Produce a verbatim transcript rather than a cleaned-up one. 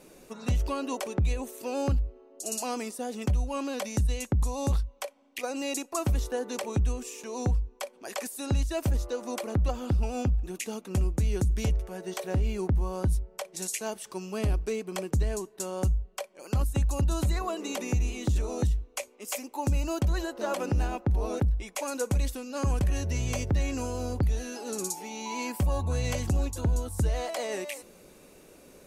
Feliz quando peguei o fone, uma mensagem tua me dizer corre. Planei ir pra festa depois do show, mas que se lixa a festa, vou pra tua home. Deu toque no Bios Beat pra distrair o boss. Já sabes como é, a baby me deu o toque. Eu não sei conduzir, eu ando e dirijo hoje. Em cinco minutos já tava na porta. E quando abriste eu não acreditei no que vi. Fogo és muito sexy.